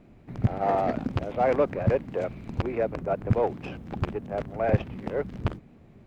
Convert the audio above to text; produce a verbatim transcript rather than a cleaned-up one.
Uh, as I look at it, uh, we haven't got the votes. We didn't have them last year.